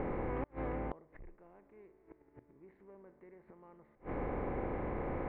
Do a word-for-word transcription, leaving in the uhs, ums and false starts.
और फिर कहा कि विश्व में तेरे समान